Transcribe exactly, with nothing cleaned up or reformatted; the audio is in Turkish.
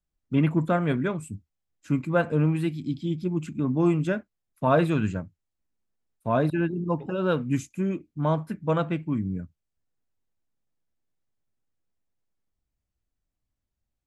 Beni kurtarmıyor biliyor musun? Çünkü ben önümüzdeki iki iki buçuk yıl boyunca faiz ödeyeceğim. Faiz ödediğim noktada da düştüğü mantık bana pek uymuyor.